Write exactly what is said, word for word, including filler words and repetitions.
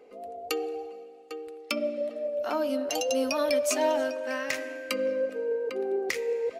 Oh, you make me wanna talk back.